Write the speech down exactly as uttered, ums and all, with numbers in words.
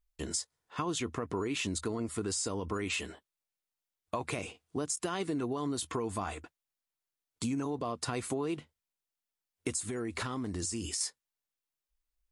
How's your preparations going for this celebration? Okay, let's dive into Wellness Pro Vibe. Do you know about typhoid? It's a very common disease.